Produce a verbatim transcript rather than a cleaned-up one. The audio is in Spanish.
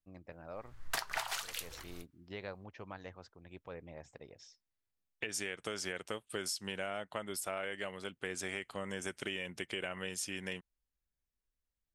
un entrenador, creo que sí llega mucho más lejos que un equipo de mega estrellas. Es cierto, es cierto. Pues mira, cuando estaba, digamos, el P S G con ese tridente que era Messi, Neymar